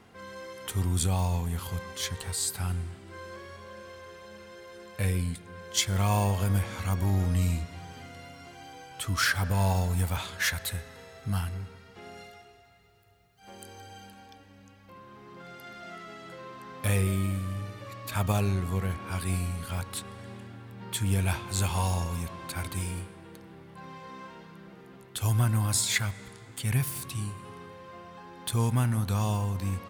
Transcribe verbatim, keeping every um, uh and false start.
تو روزای خود شکستن، ای چراغ مهربونی تو شبای وحشت من. ای تبلور حقیقت توی لحظه های تردید، تو منو از شب گرفتی، تو منو دادی